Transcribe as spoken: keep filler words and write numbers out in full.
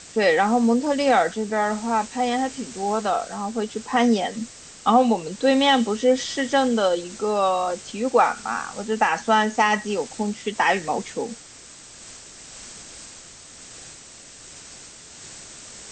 对，然后蒙特利尔这边儿的话，攀岩还挺多的，然后会去攀岩。然后我们对面不是市政的一个体育馆嘛，我就打算夏季有空去打羽毛球。